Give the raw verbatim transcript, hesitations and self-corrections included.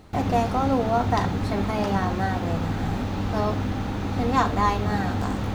แต่แกก็รู้ว่าแบบฉันพยายามมากเลยนะแล้วฉันอยากได้มากอะ